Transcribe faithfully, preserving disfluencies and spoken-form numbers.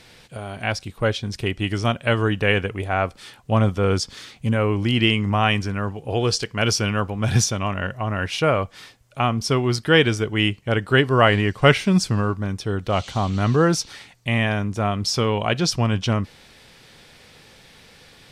uh, ask you questions, K P, because not every day that we have one of those, you know, leading minds in herbal, holistic medicine and herbal medicine on our on our show. Um, so what was great is that we got a great variety of questions from herb mentor dot com members. And um, so I just want to jump